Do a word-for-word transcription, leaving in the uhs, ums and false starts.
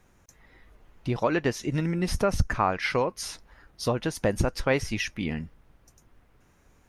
Die Rolle des Innenministers Carl Schurz sollte Spencer Tracy spielen.